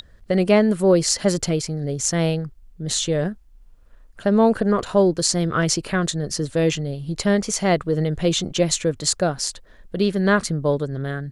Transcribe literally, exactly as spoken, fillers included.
Then again the voice hesitatingly, saying, "Monsieur?" Clement could not hold the same icy countenance as Virginie. He turned his head with an impatient gesture of disgust, but even that emboldened the man.